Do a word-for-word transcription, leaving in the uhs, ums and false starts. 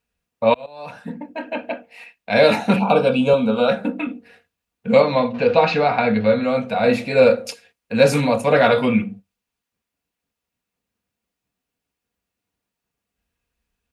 اه. ايوه الحركه دي جامده بقى. اللي هو ما بتقطعش بقى حاجه، فاهم؟ اللي هو انت عايش كده، لازم اتفرج على كله.